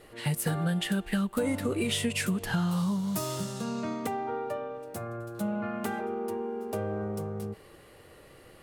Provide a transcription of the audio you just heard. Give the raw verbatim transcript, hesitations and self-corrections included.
还攒满车票，归途一时出逃。